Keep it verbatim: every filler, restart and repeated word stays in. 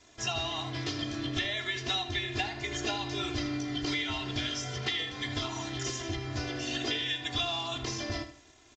There is nothing that can stop us. We are the best in the clocks. In the clocks.